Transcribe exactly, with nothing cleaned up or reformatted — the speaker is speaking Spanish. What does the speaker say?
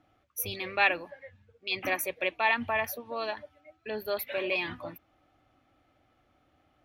Sin embargo, mientras se preparan para su boda, los dos pelean con